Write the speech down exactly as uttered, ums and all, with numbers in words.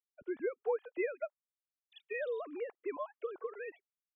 Pysyä poissa tieltä. Stella mietti, mahtoiko Reni